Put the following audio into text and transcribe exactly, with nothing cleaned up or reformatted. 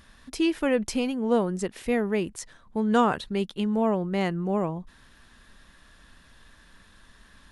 T for obtaining loans at fair rates will not make immoral man moral.